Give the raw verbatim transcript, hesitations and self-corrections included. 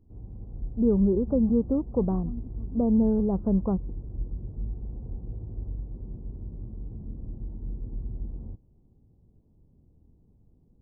Điều ngữ kênh YouTube của bạn. Banner là phần quảng